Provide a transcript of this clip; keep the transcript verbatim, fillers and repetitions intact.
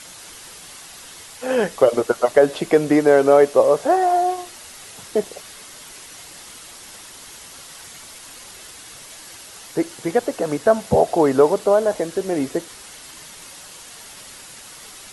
Cuando te toca el chicken dinner, ¿no? Y todos, ¡eh! Fí- Fíjate que a mí tampoco, y luego toda la gente me dice